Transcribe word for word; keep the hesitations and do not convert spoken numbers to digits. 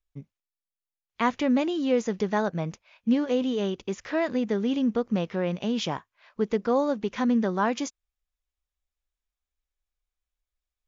After many years of development, New eighty-eight is currently the leading bookmaker in Asia, with the goal of becoming the largest